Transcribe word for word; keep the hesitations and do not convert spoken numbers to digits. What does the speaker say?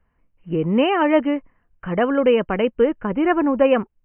என்னே அழகு! கடவுளுடைய படைப்பு கதிரவன் உதயம்.